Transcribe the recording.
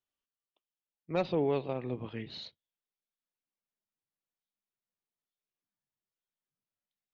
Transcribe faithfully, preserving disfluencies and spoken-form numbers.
Ma tewweḍ ɣer lebɣi-s.